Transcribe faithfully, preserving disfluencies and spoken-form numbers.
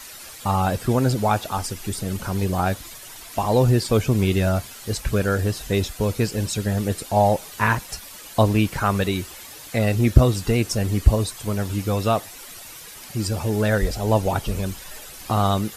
Uh, if you want to watch Asif do stand-up comedy live, follow his social media, his Twitter, his Facebook, his Instagram. It's all at Ali Comedy. And he posts dates and he posts whenever he goes up. He's hilarious. I love watching him. Um,